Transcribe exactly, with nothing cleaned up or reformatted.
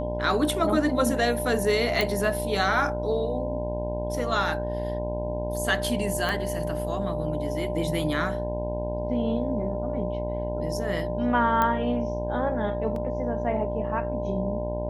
A última coisa que você deve fazer é desafiar ou, sei lá, satirizar de certa forma, vamos dizer, desdenhar. Sim, exatamente. Pois é. Mas, Ana, eu vou precisar sair aqui rapidinho.